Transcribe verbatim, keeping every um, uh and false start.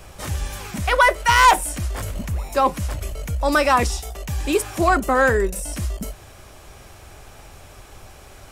It went fast! Go. Oh my gosh. These poor birds.